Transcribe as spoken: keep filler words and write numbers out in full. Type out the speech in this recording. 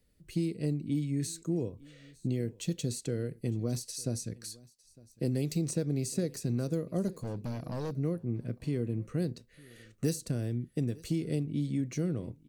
P N E U school near Chichester in West Sussex. In nineteen seventy-six, another article by Olive Norton appeared in print, this time in the P N E U Journal,